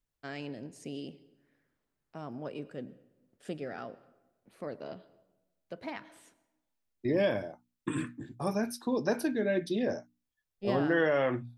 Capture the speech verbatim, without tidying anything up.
and see um, what you could figure out for the the path. Yeah. Oh, that's cool. That's a good idea. Yeah. I wonder, um,